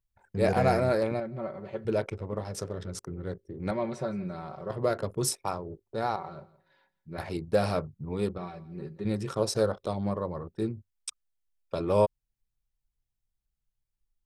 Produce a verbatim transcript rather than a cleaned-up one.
يعني اسكندريه أنا أنا يعني. يعني أنا أنا باحب الأكل فباروح أسافر عشان اسكندرية كتير، إنما مثلًا أروح بقى كفسحة وبتاع ناحية دهب، نويبع، الدنيا دي خلاص هي رُحتها مرّة مرّتين، فاللي هو